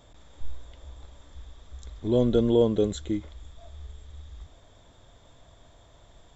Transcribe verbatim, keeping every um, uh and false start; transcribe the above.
лондон лондонский